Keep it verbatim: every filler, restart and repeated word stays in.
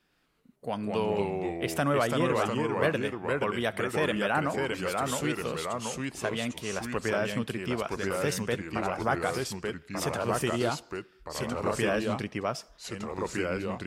Cuando, Cuando esta nueva esta hierba, nueva hierba verde, verde, verde volvía a crecer volvía en verano, crecer en verano suizos, verano, suizos sabían que las propiedades nutritivas las propiedades del césped nutritivas para las vacas se traduciría en propiedades nutritivas, se traduciría